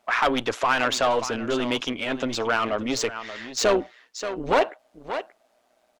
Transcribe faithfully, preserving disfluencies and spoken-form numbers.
how we define ourselves and really making anthems around our music. So, so what what